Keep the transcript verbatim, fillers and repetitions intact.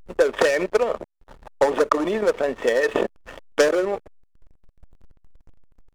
del centre, els acaronismes francès, per